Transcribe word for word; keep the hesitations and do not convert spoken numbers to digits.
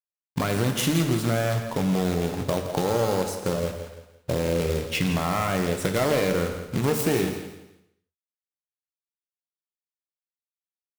mais antigos, né? Como Gal Costa, é, Tim Maia, essa galera. E você?